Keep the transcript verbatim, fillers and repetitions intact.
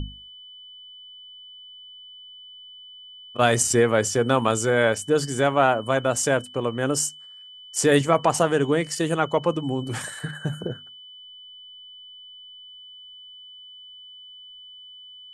Vai ser, vai ser. Não, mas é, se Deus quiser, vai, vai dar certo. Pelo menos se a gente vai passar vergonha, que seja na Copa do Mundo.